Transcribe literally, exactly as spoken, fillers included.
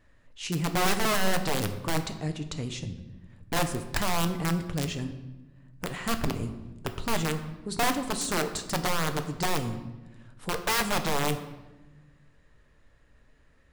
She had never known a day of greater agitation, both of pain and pleasure, but happily the pleasure was not of the sort to die with the day, for every day